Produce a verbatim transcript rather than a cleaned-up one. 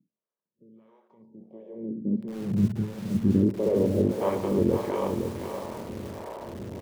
El lago constituye un espacio de reserva natural para los habitantes de la ciudad.